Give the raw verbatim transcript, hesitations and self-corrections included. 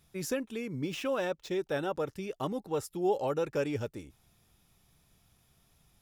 Recently Meesho app છે તેના પરથી અમુક વસ્તુઓ ઓર્ડર કરી હતી.